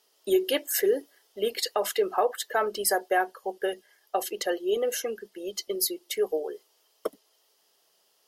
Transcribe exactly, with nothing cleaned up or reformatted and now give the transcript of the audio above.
Ihr Gipfel liegt auf dem Hauptkamm dieser Berggruppe auf italienischem Gebiet in Südtirol.